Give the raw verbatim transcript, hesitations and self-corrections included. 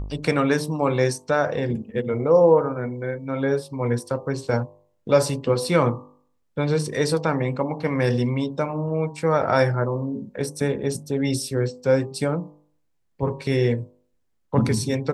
y que no les molesta el, el olor, o no, no- no les molesta pues la, la situación. Entonces eso también como que me limita mucho a, a dejar un, este, este vicio, esta adicción, porque, porque siento